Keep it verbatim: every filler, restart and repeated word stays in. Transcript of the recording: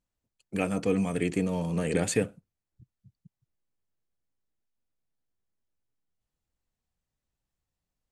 Gana todo el Madrid y no, no hay gracia.